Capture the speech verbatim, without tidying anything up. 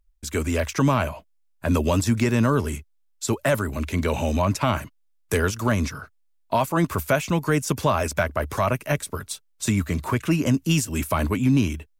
go the extra mile, and the ones who get in early so everyone can go home on time. There's Grainger, offering professional-grade supplies backed by product experts so you can quickly and easily find what you need.